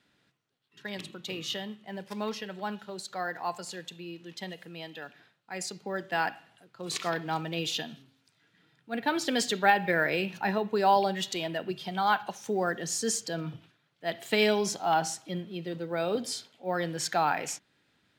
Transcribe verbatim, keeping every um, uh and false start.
transportation, and the promotion of one Coast Guard officer to be lieutenant commander. I support that Coast Guard nomination. When it comes to Mister Bradbury, I hope we all understand that we cannot afford a system that fails us in either the roads or in the skies.